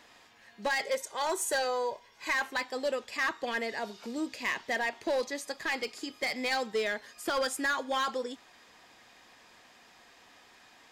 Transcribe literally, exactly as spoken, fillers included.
but it's also have like a little cap on it of glue cap that I pull just to kind of keep that nail there so it's not wobbly.